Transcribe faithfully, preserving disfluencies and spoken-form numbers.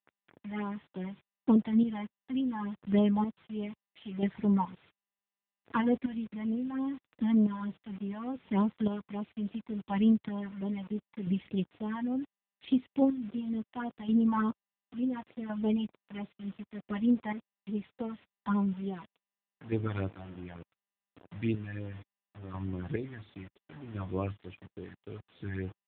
reastre, întâlnire plină de emoție și de frumos. Alături de mine, în studio, se află preasfințitul Părinte Benedict Bistrițeanu și spun din toată inima, bine ați venit, preasfințite Părinte, Hristos a înviat. Adevărat a înviat. Bine am regăsit pe dumneavoastră și pe toți